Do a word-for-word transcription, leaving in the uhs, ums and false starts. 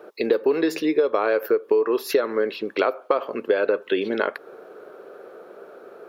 In der Bundesliga war er für Borussia Mönchengladbach und Werder Bremen aktiv.